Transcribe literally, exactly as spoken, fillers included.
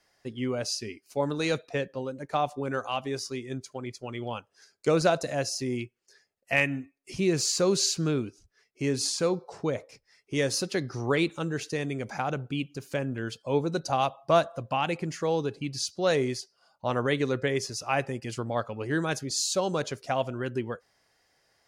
at U S C, formerly of Pitt, Biletnikoff winner, obviously in twenty twenty-one, goes out to S C, and he is so smooth. He is so quick. He has such a great understanding of how to beat defenders over the top, but the body control that he displays on a regular basis, I think, is remarkable. He reminds me so much of Calvin Ridley, where